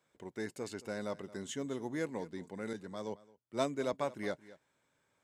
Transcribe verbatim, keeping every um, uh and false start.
protestas está en la pretensión del gobierno de imponer el llamado Plan de la Patria,